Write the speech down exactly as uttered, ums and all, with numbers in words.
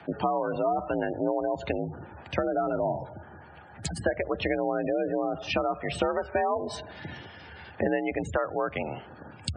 The power is off and then no one else can turn it on at all. Second, what you're going to want to do is you want to shut off your service valves, and then you can start working.